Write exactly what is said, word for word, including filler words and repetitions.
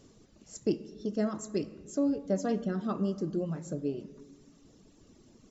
speak he cannot speak so that's why he cannot help me to do my survey